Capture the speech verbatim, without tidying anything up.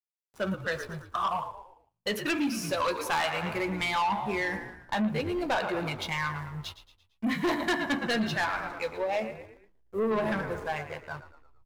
from the prisoners. Oh, it's gonna be so exciting getting mail here. I'm thinking about doing a challenge. A challenge giveaway. Ooh, I haven't decided though.